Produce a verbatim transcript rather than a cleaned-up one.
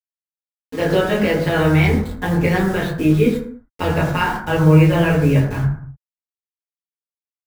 De tots aquests elements en queden vestigis pel que fa al molí de l'Ardiaca.